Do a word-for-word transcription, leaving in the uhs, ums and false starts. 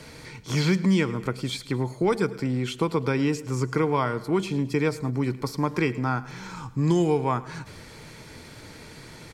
ежедневно практически выходят и что-то да есть, да закрывают. Очень интересно будет посмотреть на нового